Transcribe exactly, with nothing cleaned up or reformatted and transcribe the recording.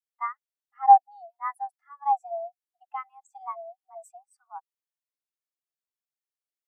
दा भारतनि राजस्थान रायजोनि बिकानेर जिल्लानि मोनसे सहर।